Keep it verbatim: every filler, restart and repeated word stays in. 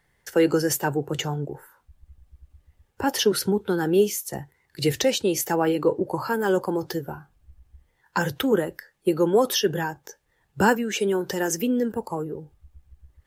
twojego zestawu pociągów. Patrzył smutno na miejsce, gdzie wcześniej stała jego ukochana lokomotywa. Arturek, jego młodszy brat, bawił się nią teraz w innym pokoju.